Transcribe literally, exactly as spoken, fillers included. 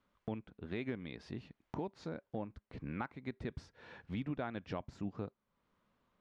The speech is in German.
und regelmäßig kurze und knackige Tipps, wie du deine Jobsuche